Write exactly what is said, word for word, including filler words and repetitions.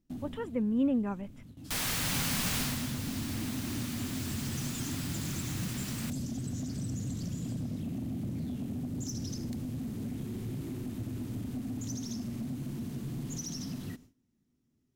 What was the meaning of it?